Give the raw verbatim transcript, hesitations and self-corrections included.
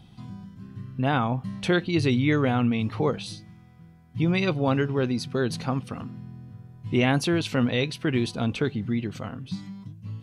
Now, turkey is a year-round main course. You may have wondered where these birds come from. The answer is from eggs produced on turkey breeder farms.